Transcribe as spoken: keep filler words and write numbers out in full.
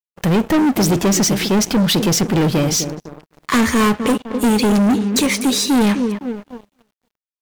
Το με τις δικές σας ευχές και μουσικές επιλογές. Αγάπη, ειρήνη και ευτυχία.